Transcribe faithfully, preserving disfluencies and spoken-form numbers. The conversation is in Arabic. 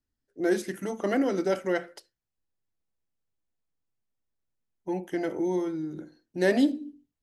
ناقص لي كلو كمان ولا ده آخر واحد؟ ممكن أقول ناني.